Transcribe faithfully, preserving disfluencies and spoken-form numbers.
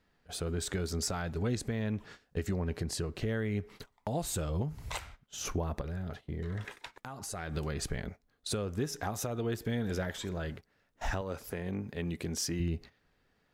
So this goes inside the waistband if you want to conceal carry. Also, swap it out here, outside the waistband. So this outside the waistband is actually like hella thin, and you can see